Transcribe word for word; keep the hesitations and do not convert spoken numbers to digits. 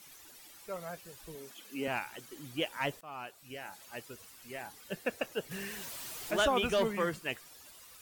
Oh, that's just foolish. Yeah, yeah. I thought, yeah, I just, yeah. Let me go movie. first next.